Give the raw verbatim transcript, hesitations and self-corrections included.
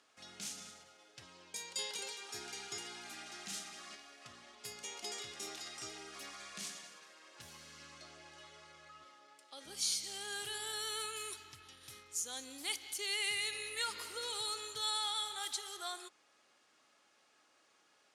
Alışırım zannettim yokluğundan acılan